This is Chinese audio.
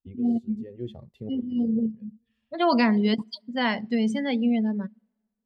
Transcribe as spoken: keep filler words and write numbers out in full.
一个时嗯，间，又想听回以前的音乐。而且我感觉现在对，现在音乐它蛮